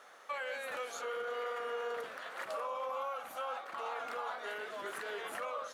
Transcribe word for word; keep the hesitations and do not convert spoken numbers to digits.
Jesteśmy